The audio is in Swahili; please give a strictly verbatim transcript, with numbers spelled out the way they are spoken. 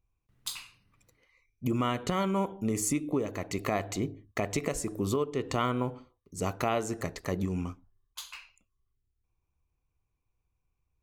Jumatano ni siku ya katikati katika siku zote tano za kazi katika juma.